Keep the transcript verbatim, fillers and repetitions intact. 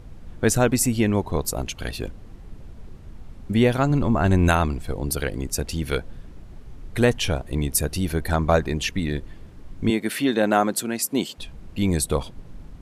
weshalb ich sie hier nur kurz anspreche. Wir rangen um einen Namen für unsere Initiative. Gletscherinitiative kam bald ins Spiel. Mir gefiel der Name zunächst nicht, ging es doch